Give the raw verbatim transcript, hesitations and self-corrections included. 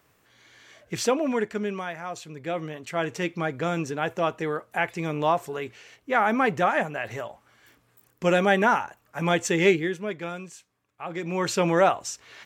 If someone were to come in my house from the government and try to take my guns and I thought they were acting unlawfully, yeah, I might die on that hill. But I might not. I might say, hey, here's my guns. I'll get more somewhere else.